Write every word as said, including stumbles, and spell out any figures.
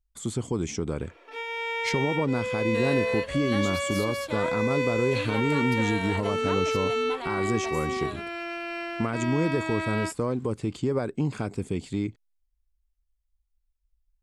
مخصوص خودش رو داره. شما با نخریدن کپی این محصولات در عمل برای همه این ویژگی‌ها و تلاش‌ها ارزش قائل شدید. مجموعه دکورتن استایل با تکیه بر این خط فکری